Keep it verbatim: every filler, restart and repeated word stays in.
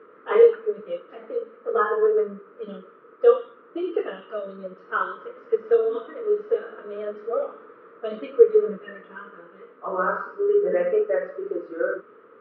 I agree with you. I think a lot of women, you know, don't think about going into politics because so often it was uh, a man's world. But I think we're doing a better job of it. Oh, absolutely. But I think that's because you're